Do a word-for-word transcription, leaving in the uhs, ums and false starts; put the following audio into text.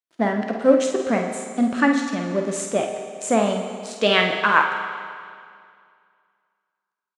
then approached the prince and punched him with a stick, saying, "Stand up."